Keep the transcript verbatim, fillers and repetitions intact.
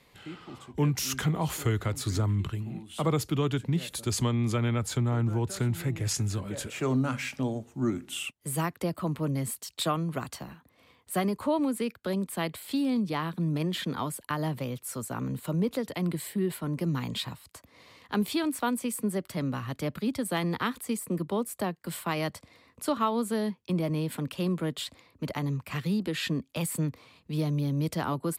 und kann auch Völker zusammenbringen. Aber das bedeutet nicht, dass man seine nationalen Wurzeln vergessen sollte, sagt der Komponist John Rutter. Seine Chormusik bringt seit vielen Jahren Menschen aus aller Welt zusammen, vermittelt ein Gefühl von Gemeinschaft. Am vierundzwanzigsten September hat der Brite seinen achtzigsten Geburtstag gefeiert, zu Hause in der Nähe von Cambridge mit einem karibischen Essen, wie er mir Mitte August